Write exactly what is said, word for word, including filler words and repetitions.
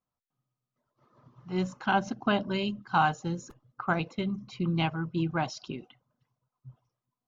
This consequently causes Kryten to never be rescued.